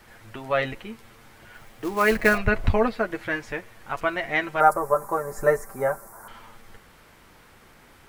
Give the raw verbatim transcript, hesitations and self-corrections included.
Do while की। Do while के अंदर थोड़ा सा डिफरेंस है, अपन ने एन बराबर वन को इनिशियलाइज किया,